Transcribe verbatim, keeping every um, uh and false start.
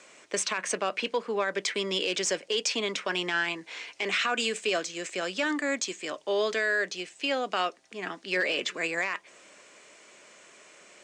This talks about people who are between the ages of eighteen and twenty-nine. And how do you feel? Do you feel younger? Do you feel older? Do you feel about, you know, your age, where you're at?